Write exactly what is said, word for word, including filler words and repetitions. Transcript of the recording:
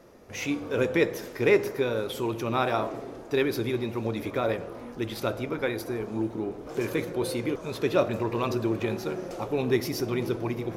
Și, repet, cred că soluționarea trebuie să vină dintr-o modificare legislativă, care este un lucru perfect posibil, în special printr-o ordonanță de urgență, acolo unde există dorință politică.